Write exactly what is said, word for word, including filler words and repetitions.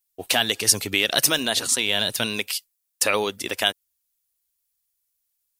وكان لك اسم كبير. أتمنى شخصيا أتمنى أنك تعود إذا كانت